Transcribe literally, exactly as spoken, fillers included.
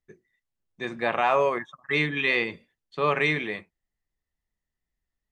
desgarrado, es horrible, es horrible.